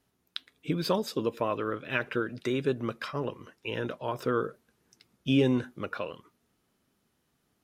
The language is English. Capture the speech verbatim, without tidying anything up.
He was also the father of actor David McCallum and author Ian McCallum.